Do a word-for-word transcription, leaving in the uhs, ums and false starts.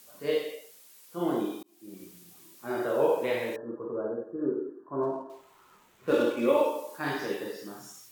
で共にあなたを礼拝することができるこのひとときを感謝いたします。